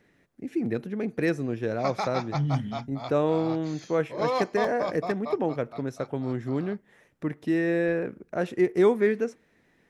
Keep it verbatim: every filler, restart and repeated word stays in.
enfim, dentro de uma empresa no geral, sabe? Uhum. Então, tipo, eu acho, acho que até, é até muito bom, cara, tu começar como um júnior, porque acho, eu, eu vejo dessa